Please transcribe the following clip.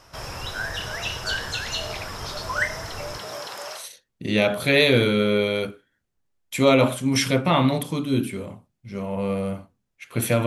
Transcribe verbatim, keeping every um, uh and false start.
Et après, euh, tu vois, alors moi je serais pas un entre-deux, tu vois. Genre, euh, je préfère